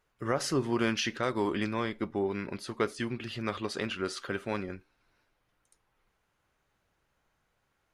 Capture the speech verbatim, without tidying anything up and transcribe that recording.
Russell wurde in Chicago, Illinois, geboren und zog als Jugendlicher nach Los Angeles, Kalifornien.